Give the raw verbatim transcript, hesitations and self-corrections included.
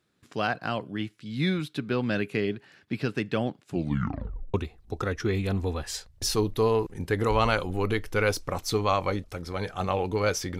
flat out refuse to bill Medicaid because they don't fully. Pokračuje Jan Voves. Jsou to integrované obvody, které zpracovávají takzvané analogové signály.